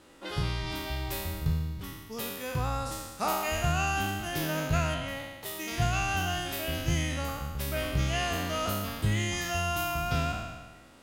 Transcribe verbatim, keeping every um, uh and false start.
Porque vas a quedarte en la calle, tirada y perdida, perdiendo tu vida.